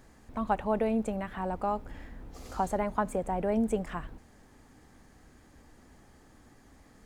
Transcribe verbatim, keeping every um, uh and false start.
ต้องขอโทษด้วยจริงๆนะคะแล้วก็ขอแสดงความเสียใจด้วยจริงๆค่ะ